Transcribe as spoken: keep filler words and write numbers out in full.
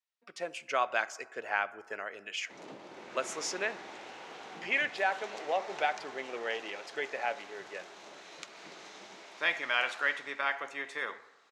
potential drawbacks it could have within our industry. Let's listen in. Peter Jackham, welcome back to Ringler Radio. It's great to have you here again. Thank you, Matt. It's great to be back with you too.